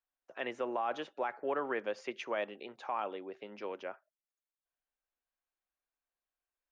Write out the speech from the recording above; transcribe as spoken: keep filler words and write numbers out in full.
and is the largest blackwater river situated entirely within Georgia.